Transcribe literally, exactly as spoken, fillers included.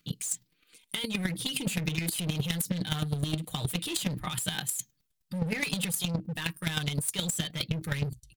techniques. And you were a key contributor to the enhancement of the lead qualification process. A very interesting background and skill set that you bring